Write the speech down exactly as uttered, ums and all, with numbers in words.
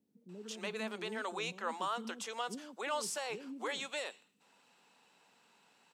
Maybe they haven't been here in a week or a month or two months. We don't say, where you been?